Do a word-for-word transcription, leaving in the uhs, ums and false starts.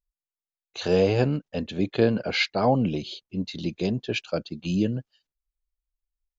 Krähen entwickeln erstaunlich intelligente Strategien,